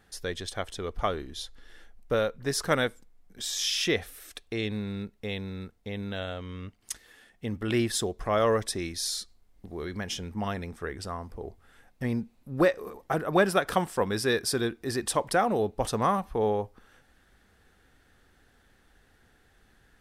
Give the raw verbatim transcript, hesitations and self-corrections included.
so they just have to oppose. But this kind of shift in in in um, in beliefs or priorities, where we mentioned mining, for example. I mean, where where does that come from? Is it sort of is it top down or bottom up or?